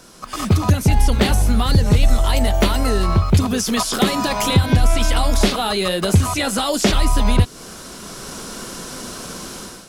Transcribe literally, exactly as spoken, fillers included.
Du kannst jetzt zum ersten Mal im Leben eine angeln. Du willst mir schreiend erklären, dass ich auch schreie. Das ist ja sau scheiße wieder.